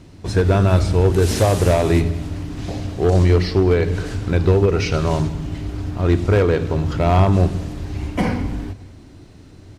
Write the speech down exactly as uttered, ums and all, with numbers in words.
se danas ovdje sabrali u ovom još uvijek nedovršenom, ali prelepom hramu,